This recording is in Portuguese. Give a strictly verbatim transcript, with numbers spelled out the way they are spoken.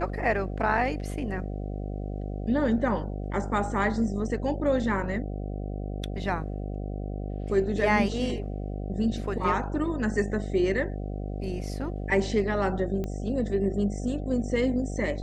Eu quero praia e piscina. Não, então, as passagens você comprou já, né? Já. Foi do E dia aí, vinte, foi dia. vinte e quatro, na sexta-feira. Isso. Aí chega lá no dia vinte e cinco, a gente fica vinte e cinco, vinte e seis, vinte e sete.